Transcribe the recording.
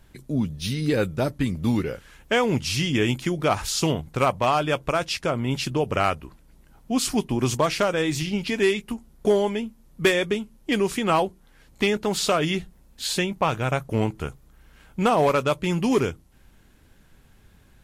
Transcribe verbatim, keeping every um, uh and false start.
O Dia da Pendura. É um dia em que o garçom trabalha praticamente dobrado. Os futuros bacharéis em direito comem, bebem e, no final, tentam sair sem pagar a conta. Na hora da pendura,